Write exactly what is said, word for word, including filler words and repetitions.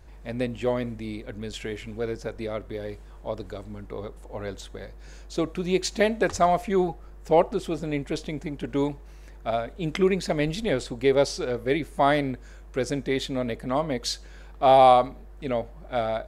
and then join the administration, whether it's at the R B I or the government or, or elsewhere. So to the extent that some of you thought this was an interesting thing to do, uh, including some engineers who gave us a very fine presentation on economics, um, you know, uh,